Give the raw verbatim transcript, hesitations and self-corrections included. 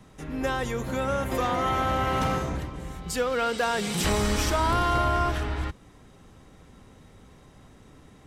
那又何妨？就让大雨冲刷。